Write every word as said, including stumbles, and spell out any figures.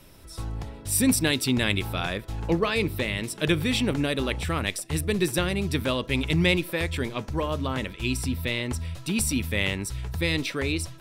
Since nineteen ninety-five, Orion Fans, a division of Knight Electronics, has been designing, developing, and manufacturing a broad line of A C fans, D C fans, fan trays,